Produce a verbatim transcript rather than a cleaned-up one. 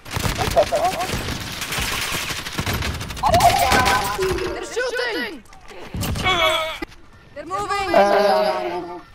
They're shooting! They're moving! Uh,